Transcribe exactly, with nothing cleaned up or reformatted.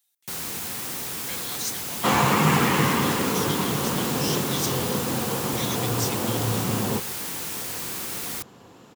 per la seconda